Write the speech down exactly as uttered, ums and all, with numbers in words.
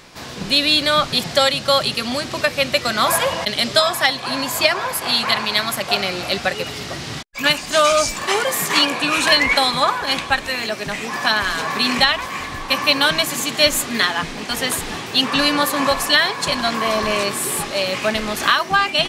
divino, histórico y que muy poca gente conoce. En, en todos iniciamos y terminamos aquí en el, el Parque México. Nuestros tours incluyen todo, es parte de lo que nos gusta brindar, que es que no necesites nada. Entonces incluimos un box lunch en donde les eh, ponemos agua,